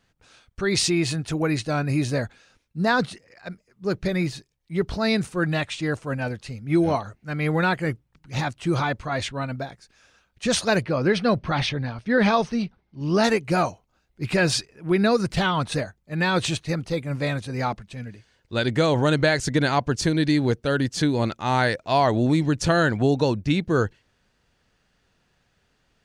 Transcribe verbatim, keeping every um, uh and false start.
preseason to what he's done. He's there. Now, look, Pennies, you're playing for next year for another team. You yeah. are. I mean, we're not going to have two high-priced running backs. Just let it go. There's no pressure now. If you're healthy, let it go because we know the talent's there, and now it's just him taking advantage of the opportunity. Let it go. Running backs are getting an opportunity with thirty-two on I R. When we return, we'll go deeper